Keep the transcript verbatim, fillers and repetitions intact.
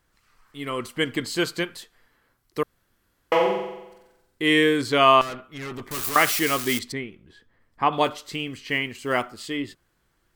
you know, it's been consistent. The is, uh, you know, the progression of these teams. How much teams change throughout the season.